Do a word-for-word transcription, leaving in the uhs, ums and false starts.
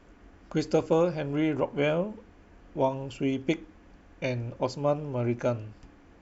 Christopher Henry Rothwell Wang Sui Pick and Osman Merican